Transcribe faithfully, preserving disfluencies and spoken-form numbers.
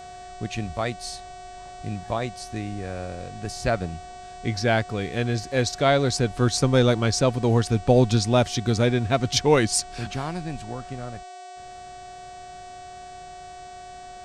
which invites invites the uh, the seven. Exactly, and as as Skylar said, for somebody like myself with a horse that bulges left, she goes, I didn't have a choice. So Jonathan's working on it.